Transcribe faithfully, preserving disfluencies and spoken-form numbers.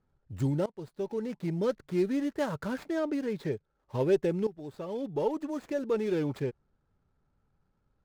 જૂના પુસ્તકોની કિંમત કેવી રીતે આકાશને આંબી રહી છે! હવે તેમનું પોસાવું બહુ જ મુશ્કેલ બની રહ્યું છે.